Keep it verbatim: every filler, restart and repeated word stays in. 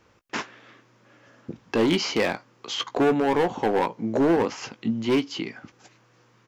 Таисия Скоморохова «Голос. Дети».